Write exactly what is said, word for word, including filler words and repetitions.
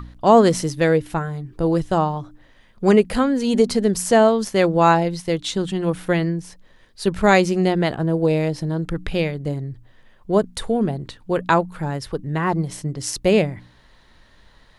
All this is very fine, but withal, when it comes either to themselves, their wives, their children, or friends, surprising them at unawares and unprepared, then, what torment, what outcries, what madness and despair!